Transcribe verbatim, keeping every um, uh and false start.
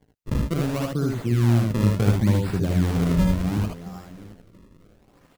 Developers do most of them.